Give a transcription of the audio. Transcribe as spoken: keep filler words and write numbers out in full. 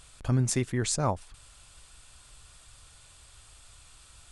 Come and see for yourself.